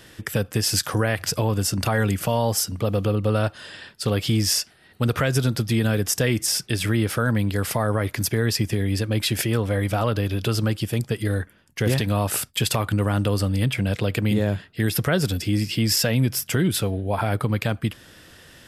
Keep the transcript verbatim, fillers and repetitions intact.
that this is correct. Oh, this is entirely false and blah, blah, blah, blah, blah. So like he's, when the president of the United States is reaffirming your far right conspiracy theories, it makes you feel very validated. It doesn't make you think that you're drifting yeah. off just talking to randos on the internet. Like, I mean, yeah. here's the president. He's, he's saying it's true. So how come it can't be?